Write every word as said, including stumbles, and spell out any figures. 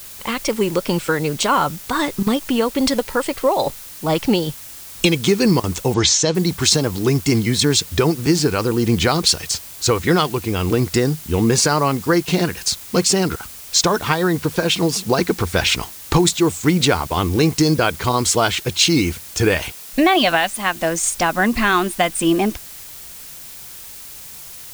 Actively looking for a new job, but might be open to the perfect role, like me. In a given month, over seventy percent of LinkedIn users don't visit other leading job sites. So if you're not looking on LinkedIn, you'll miss out on great candidates, like Sandra. Start hiring professionals like a professional. Post your free job on linkedin dot com slash achieve today. Many of us have those stubborn pounds that seem impossible.